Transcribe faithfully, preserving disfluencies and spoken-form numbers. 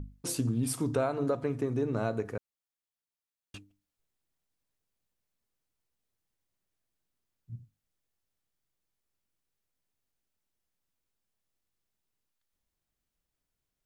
consigo. E escutar não dá pra entender nada, cara.